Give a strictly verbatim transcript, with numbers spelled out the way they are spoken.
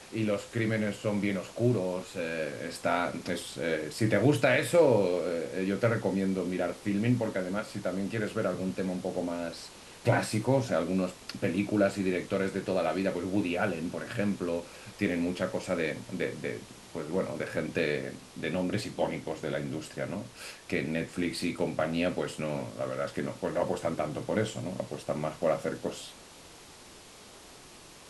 y los crímenes son bien oscuros. Eh, está, entonces, eh, si te gusta eso, eh, yo te recomiendo mirar Filmin, porque además si también quieres ver algún tema un poco más clásico, o sea, algunas películas y directores de toda la vida, pues Woody Allen, por ejemplo, tienen mucha cosa de, de, de pues bueno, de gente, de nombres icónicos de la industria, ¿no? Que Netflix y compañía, pues no, la verdad es que no, pues no apuestan tanto por eso, ¿no? Apuestan más por hacer cosas